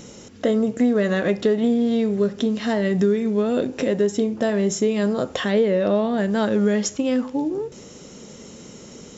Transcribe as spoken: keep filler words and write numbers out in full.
technically when I'm actually working hard and doing work at the same time as saying I'm not tired at all and not resting at home